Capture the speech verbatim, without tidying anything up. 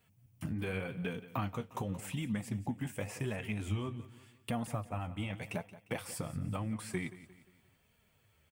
de, de, en cas de conflit, ben c'est beaucoup plus facile à résoudre quand on s'entend bien avec la personne. Donc, c'est